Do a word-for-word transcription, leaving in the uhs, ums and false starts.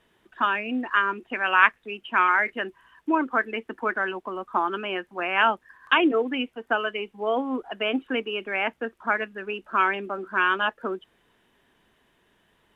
town um, to relax, recharge, and more importantly, support our local economy as well. I know these facilities will eventually be addressed as part of the Repowering Buncrana project.